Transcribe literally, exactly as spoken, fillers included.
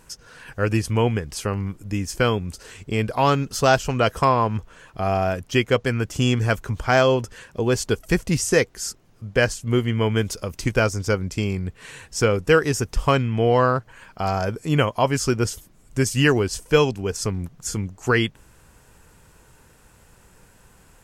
or these moments from these films. And on slash film dot com, uh, Jacob and the team have compiled a list of fifty-six best movie moments of two thousand seventeen. So there is a ton more. Uh, you know, obviously this this year was filled with some some great